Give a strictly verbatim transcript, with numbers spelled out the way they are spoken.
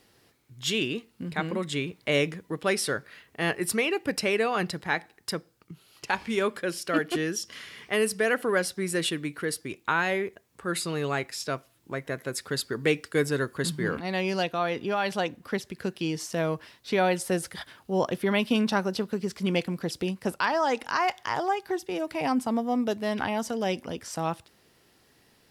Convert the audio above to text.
G, mm-hmm. capital G, egg replacer. Uh, it's made of potato and tapac- ta- tapioca starches, and it's better for recipes that should be crispy. I personally like stuff like that that's crispier, baked goods that are crispier. Mm-hmm. I know you like always you always like crispy cookies, so she always says, well, if you're making chocolate chip cookies, can you make them crispy? Because I like I, I like crispy okay on some of them, but then I also like like soft